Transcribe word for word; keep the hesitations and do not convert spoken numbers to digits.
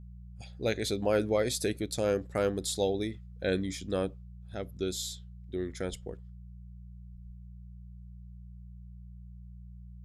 like I said, my advice, take your time, prime it slowly, and you should not have this during transport.